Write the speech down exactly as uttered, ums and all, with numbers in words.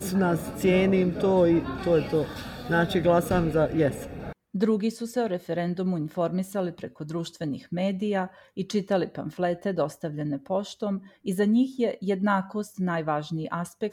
nas, cijenim to i to je to. Znači glasam za yes. Drugi su se o referendumu informisali preko društvenih medija i čitali pamflete dostavljene poštom i za njih je jednakost najvažniji aspekt